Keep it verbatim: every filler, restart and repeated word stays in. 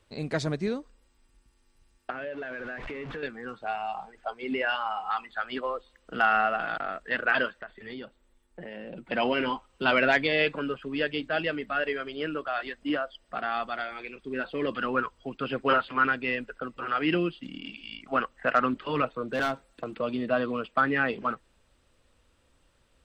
en casa metido? A ver, la verdad es que echo de menos a mi familia, a mis amigos. La, la, es raro estar sin ellos. Eh, pero bueno, la verdad que cuando subí aquí a Italia, mi padre iba viniendo cada diez días para, para que no estuviera solo. Pero bueno, justo se fue la semana que empezó el coronavirus y bueno, cerraron todo, las fronteras, tanto aquí en Italia como en España. Y bueno,